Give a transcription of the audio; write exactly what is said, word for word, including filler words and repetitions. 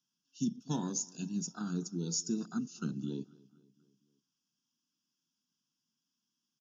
He paused, and his eyes were still unfriendly.